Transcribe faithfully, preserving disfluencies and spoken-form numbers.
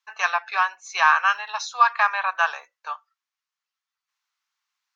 alla più anziana nella sua camera da letto.